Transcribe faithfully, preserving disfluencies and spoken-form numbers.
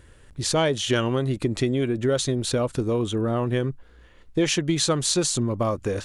Besides, gentlemen," he continued, addressing himself to those around him, "there should be some system about this.